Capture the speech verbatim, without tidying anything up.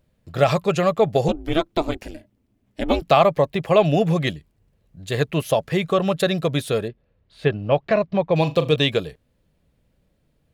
ଗ୍ରାହକ ଜଣକ ବହୁତ ବିରକ୍ତ ହୋଇଥିଲେ, ଏବଂ ତା'ର ପ୍ରତିଫଳ ମୁଁ ଭୋଗିଲି, ଯେହେତୁ ସଫେଇ କର୍ମଚାରୀଙ୍କ ବିଷୟରେ ସେ ନକାରାତ୍ମକ ମନ୍ତବ୍ୟ ଦେଇଗଲେ।